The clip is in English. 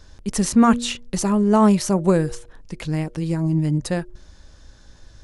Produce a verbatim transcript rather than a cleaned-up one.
It's as much as our lives are worth, declared the young inventor.